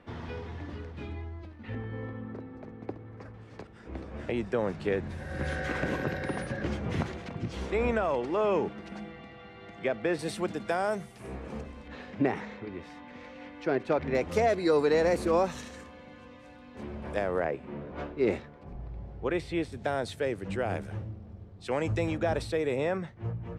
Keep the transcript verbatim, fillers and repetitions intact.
How you doing, kid? Dino, Lou. You got business with the Don? Nah, we just trying to talk to that cabbie over there, that's all. That right? Yeah. What is he is the Don's favorite driver? So anything you gotta say to him,